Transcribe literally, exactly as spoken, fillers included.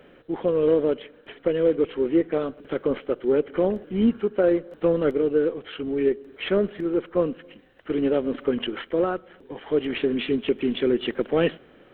uhonorować wspaniałego człowieka taką statuetką i tutaj tą nagrodę otrzymuje ksiądz Józef Kącki, który niedawno skończył sto lat, obchodził siedemdziesięciopięciolecie kapłaństwa.